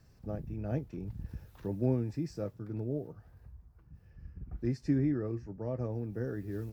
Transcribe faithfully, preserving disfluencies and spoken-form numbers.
nineteen nineteen from wounds he suffered in the war. These two heroes were brought home and buried here